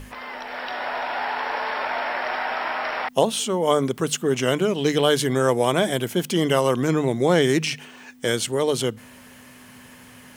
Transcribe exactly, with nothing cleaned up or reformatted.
Also on the Pritzker agenda, legalizing marijuana and a fifteen dollars minimum wage, as well as a